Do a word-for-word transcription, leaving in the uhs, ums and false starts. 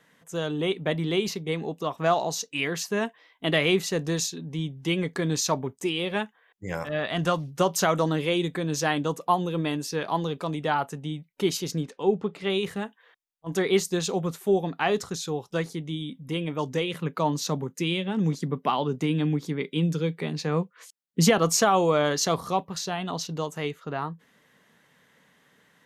Uh, le- bij die lasergame opdracht wel als eerste. En daar heeft ze dus die dingen kunnen saboteren. Ja. Uh, en dat, dat zou dan een reden kunnen zijn dat andere mensen, andere kandidaten, die kistjes niet open kregen. Want er is dus op het forum uitgezocht dat je die dingen wel degelijk kan saboteren. Dan moet je bepaalde dingen moet je weer indrukken en zo. Dus ja, dat zou, uh, zou grappig zijn als ze dat heeft gedaan.